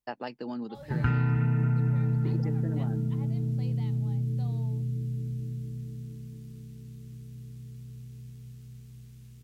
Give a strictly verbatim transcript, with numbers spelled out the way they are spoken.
That like the one with oh, the pyramid. The, the Egyptian one. I didn't play that one, so